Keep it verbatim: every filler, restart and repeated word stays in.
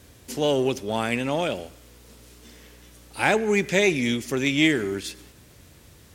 flow with wine and oil. I will repay you for the years